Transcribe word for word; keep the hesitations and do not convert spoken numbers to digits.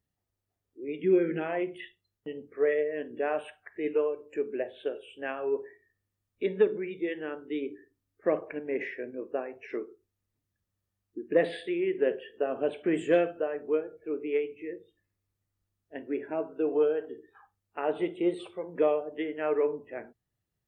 We do unite in prayer and ask thee, Lord, to bless us now in the reading and the proclamation of thy truth. We bless thee that thou hast preserved thy word through the ages, and we have the word as it is from God in our own tongue.